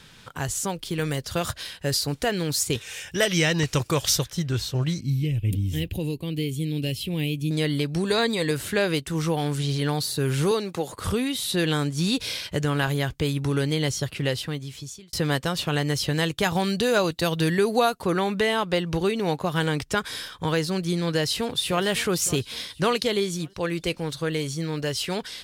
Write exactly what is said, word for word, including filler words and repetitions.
à cent kilomètres heure sont annoncés. La Liane est encore sortie de son lit hier, Élise. Et provoquant des inondations à Hédigneul-les-Boulognes, le fleuve est toujours en vigilance jaune pour crue ce lundi. Dans l'arrière-pays boulonnais, la circulation est difficile ce matin sur la nationale quarante-deux à hauteur de Lewa, Colambert, Bellebrune ou encore Alinquetin en raison d'inondations sur la chaussée. Dans le Calaisis, pour lutter contre les inondations,